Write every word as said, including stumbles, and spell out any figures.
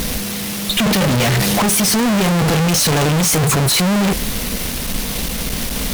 Tuttavia, questi soldi hanno permesso la rimessa in funzione